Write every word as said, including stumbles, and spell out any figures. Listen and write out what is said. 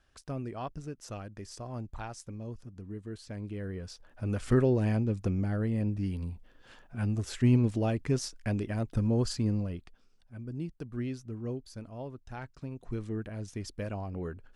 On the opposite side they saw and passed the mouth of the river Sangarius, and the fertile land of the Mariandyni, and the stream of Lycus, and the Anthemosian lake. And beneath the breeze the ropes and all the tackling quivered as they sped onward.